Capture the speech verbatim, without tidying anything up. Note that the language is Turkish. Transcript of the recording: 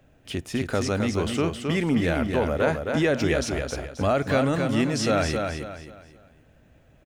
Kitty Casamigos'u bir milyar dolara Diageo'ya sattı. Markanın yeni sahibi.